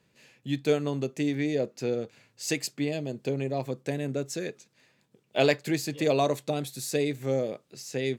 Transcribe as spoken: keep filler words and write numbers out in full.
You turn on the T V at uh, six p.m. and turn it off at ten, and that's it. Electricity, yeah. a lot of times to save uh, save